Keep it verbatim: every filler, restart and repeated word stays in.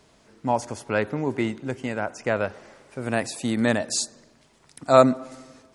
Mark's Gospel open. We'll be looking at that together for the next few minutes. Um,